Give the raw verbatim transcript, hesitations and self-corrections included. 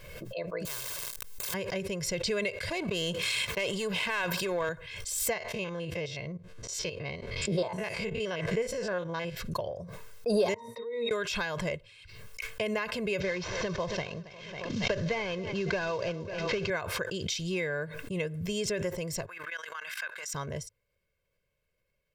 every I, I think so too. And it could be that you have your set family vision statement. Yes. That could be like, this is our life goal. Yes. This, through your childhood. And that can be a very simple thing. But then you go and figure out for each year, you know, these are the things that we really want to focus on this